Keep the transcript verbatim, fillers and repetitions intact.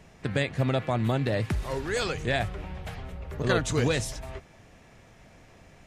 the bank coming up on Monday. Oh, really? Yeah. What kind of twist? twist.